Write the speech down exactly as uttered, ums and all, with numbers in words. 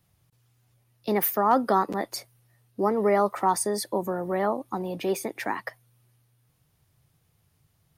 In a frog gauntlet, one rail crosses over a rail on the adjacent track.